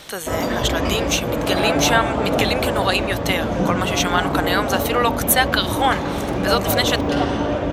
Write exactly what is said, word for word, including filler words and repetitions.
הזה, השלדים שמתגלים שם, מתגלים כנוראים יותר. כל מה ששמענו כאן היום זה אפילו לא קצה הקרחון, וזאת לפני ש...